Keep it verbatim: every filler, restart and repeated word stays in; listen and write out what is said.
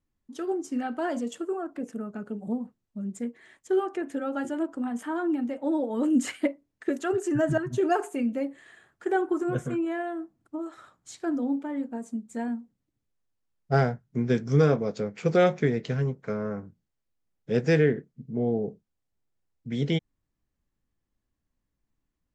조금 지나봐 이제 초등학교 들어가. 그럼 어 언제 초등학교 들어가잖아. 그럼 한 사 학년 돼. 어 언제 그 좀 지나잖아. 중학생 돼. 그다음 고등학생이야. 어, 시간 너무 빨리 가 진짜. 아, 근데 누나 맞아. 초등학교 얘기하니까 애들을 뭐 미리